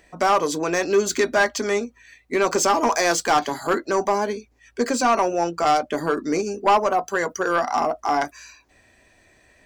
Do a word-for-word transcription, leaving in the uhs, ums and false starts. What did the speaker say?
about is when that news get back to me, you know, because I don't ask God to hurt nobody, because I don't want God to hurt me. Why would I pray a prayer I, I